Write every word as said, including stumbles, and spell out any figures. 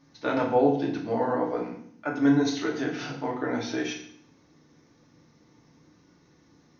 then evolved into more of an administrative organization.